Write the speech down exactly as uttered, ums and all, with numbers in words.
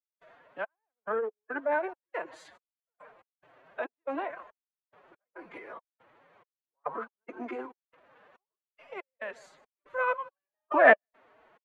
I heard about it since. Until now. Until Robert didn't get away. Yes, probably. Well,